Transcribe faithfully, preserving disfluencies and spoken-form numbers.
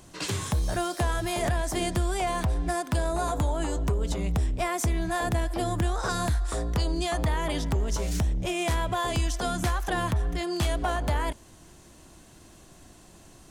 Руками разведу я над головою тучи. Я сильно так люблю, а ты мне даришь Гуччи. И я боюсь, что завтра ты мне подаришь